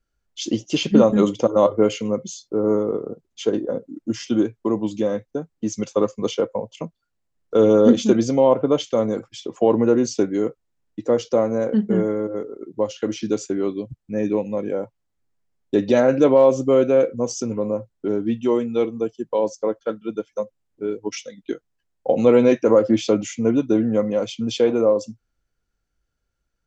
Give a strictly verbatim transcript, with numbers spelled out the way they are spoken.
İşte iki kişi planlıyoruz bir tane arkadaşımla biz. Ee, şey yani üçlü bir grubuz genellikle. İzmir tarafında şey yapan oturan. Ee, işte bizim o arkadaş da hani işte Formula bir seviyor. Birkaç tane e, başka bir şey de seviyordu. Neydi onlar ya? Ya genelde bazı böyle nasıl denir ona? E, video oyunlarındaki bazı karakterleri de falan e, hoşuna gidiyor. Onlar özellikle belki işler düşünülebilir de bilmiyorum ya. Şimdi şey de lazım.